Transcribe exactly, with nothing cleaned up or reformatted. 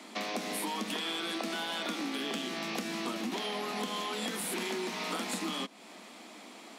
forgetting night and day. But more and more you feel that's love.